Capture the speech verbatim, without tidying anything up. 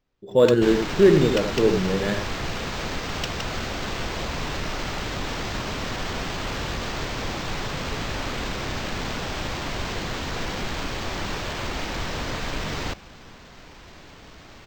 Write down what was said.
คนหรือขึ้นอยู่กับกลุ่มเลยนะ